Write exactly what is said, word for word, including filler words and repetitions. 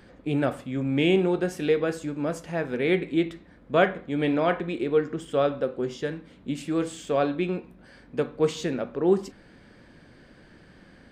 enough. You may know the syllabus, you must have read it, but you may not be able to solve the question. If you are solving the question approach